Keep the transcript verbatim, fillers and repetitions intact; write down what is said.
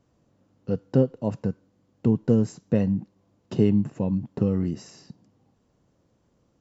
a third of the total spend came from tourists